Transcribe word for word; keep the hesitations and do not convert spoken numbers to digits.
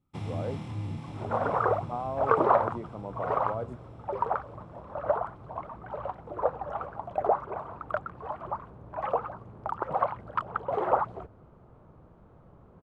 right? How did the idea come about? Why did